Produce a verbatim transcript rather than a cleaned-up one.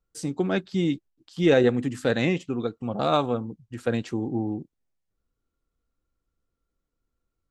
assim, como é que, que aí é muito diferente do lugar que tu morava? Diferente o, o...